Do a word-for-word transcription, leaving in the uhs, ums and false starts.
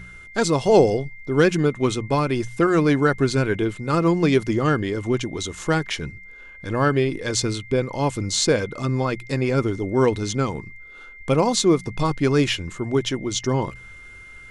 As a whole, the regiment was a body thoroughly representative not only of the army of which it was a fraction, an army, as has been often said, unlike any other the world has known, but also of the population from which it was drawn.